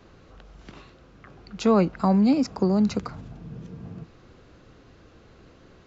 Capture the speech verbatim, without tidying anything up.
джой а у меня есть кулончик